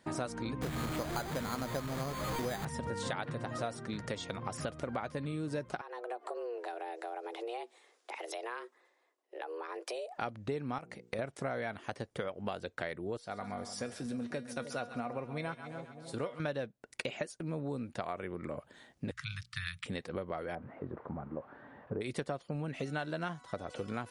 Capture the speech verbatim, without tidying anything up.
حساس كل تقدم عامة مرات وعصرت الشعات تحساس كل تشحن عصرت أربعة نيوزة أنا أقولكم جورا جورا مدنية تحرزينا لما عنتي أبدين مارك إيرتراويان حتى تعقب زكايد وسلام على السلف زملكت سبساب ناربركم هنا سرع مدب كحس المبون تقرب الله نكلت كنت أباباويان حزركم الله رأيت تاتخمون حزنا لنا تخطعتوا لنا